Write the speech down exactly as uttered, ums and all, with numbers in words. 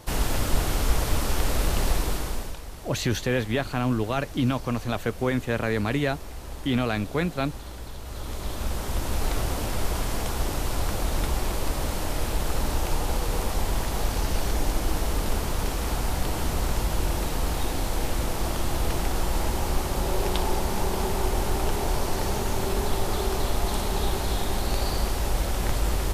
O si ustedes viajan a un lugar y no conocen la frecuencia de Radio María y no la encuentran,